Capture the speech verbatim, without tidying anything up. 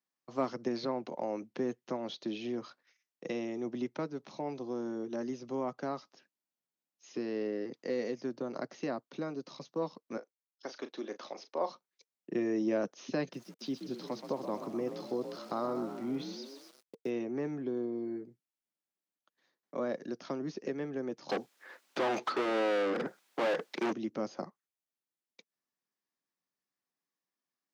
Avoir des jambes en béton, je te jure. Et n'oublie pas de prendre euh, la Lisboa Card. C'est, et elle te donne accès à plein de transports, euh, presque tous les transports. Euh, Il y a cinq types de transports, donc métro, tram, bus et même le, ouais, le tram, le bus et même le métro. Donc, euh, ouais, n'oublie pas ça.